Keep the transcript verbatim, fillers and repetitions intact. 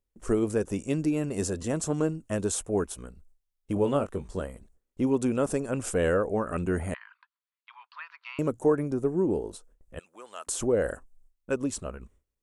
Prove that the Indian is a gentleman and a sportsman. He will not complain. He will do nothing unfair or underhand. He will play the game according to the rules and will not swear, at least not in